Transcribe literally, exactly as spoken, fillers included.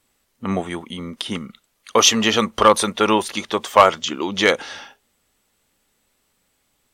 mówił im Kim. osiemdziesiąt procent ruskich to twardzi ludzie.